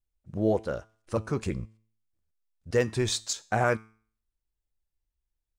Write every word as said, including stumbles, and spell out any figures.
water for cooking. Dentists add